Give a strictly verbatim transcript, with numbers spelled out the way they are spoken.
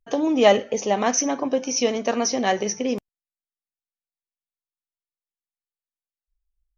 El Campeonato Mundial es la máxima competición internacional de esgrima.